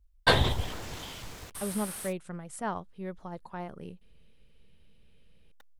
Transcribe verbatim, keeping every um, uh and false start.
I was not afraid for myself, he replied quietly.